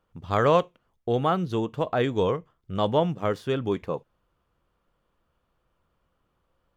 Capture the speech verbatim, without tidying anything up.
ভাৰত-ওমান যৌথ আয়োগৰ নৱম ভাৰ্চুৱেল বৈঠক